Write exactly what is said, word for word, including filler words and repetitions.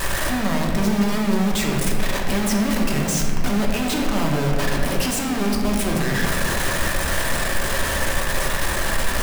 Colonel doesn't really know the truth and significance of the ancient proverb that kissing means both